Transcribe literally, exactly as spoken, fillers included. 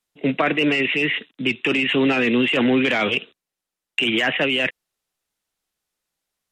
un par de meses, Víctor hizo una denuncia muy grave que ya se había